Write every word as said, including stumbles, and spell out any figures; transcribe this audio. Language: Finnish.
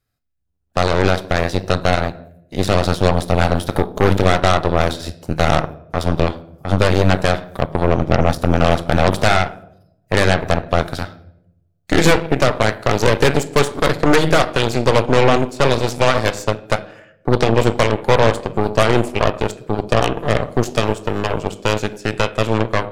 paljon ylöspäin. Ja sitten on tämä iso osa Suomesta on vähän tämmöistä kuihtuvaa ja taantuvaa, jossa sitten tämä asunto, asuntojen hinnat ja kauppavolyymi varmaan sitten menee alaspäin. Onko tämä edelleen pitänyt paikkansa? Kyllä se pitää paikkaansa. Ja tietysti vois, ehkä me itse ajattelin sillä tavalla, että me ollaan nyt sellaisessa vaiheessa, että puhutaan tosi paljon koroista, puhutaan inflaatiosta, puhutaan kustannusten noususta ja sitten siitä, että asunnon